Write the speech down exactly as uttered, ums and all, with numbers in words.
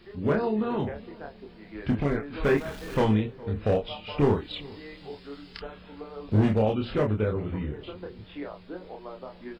well known to plant fake, phony, and false stories. We've all discovered that over the years.